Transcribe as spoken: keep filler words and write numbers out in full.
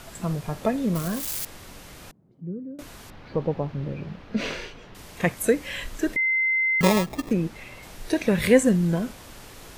Сам факт понимаю. Люблю. Je vois pas passer déjà. Fait que tu sais, tout, bon, tout, est, tout le raisonnement